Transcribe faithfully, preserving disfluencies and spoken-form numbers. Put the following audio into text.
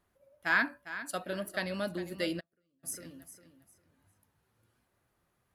tá? Só para não ficar nenhuma dúvida aí na pronúncia.